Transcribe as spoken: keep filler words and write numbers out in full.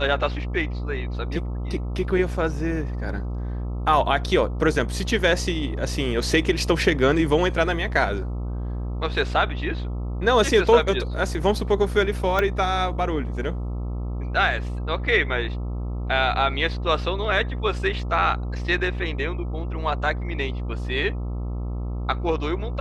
já tá suspeito isso daí, sabia? O que, que, que eu ia fazer, cara? Ah, aqui, ó, por exemplo, se tivesse, assim, eu sei que eles estão chegando e vão entrar na minha casa. Mas você sabe disso? Não, assim, eu tô, eu tô assim, vamos supor que eu fui ali fora e tá barulho, entendeu? Ah, é, ok, mas a, a minha situação não é de você estar se defendendo contra um ataque iminente. Você acordou e o mundo